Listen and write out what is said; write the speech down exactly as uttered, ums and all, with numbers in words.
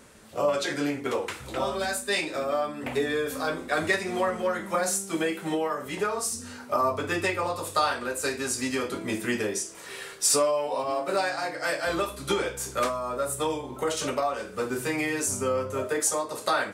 Uh, check the link below. One last thing, um, if I'm, I'm getting more and more requests to make more videos, uh, but they take a lot of time. Let's say this video took me three days. So, uh, but I, I, I love to do it, uh, that's no question about it, but the thing is that it takes a lot of time.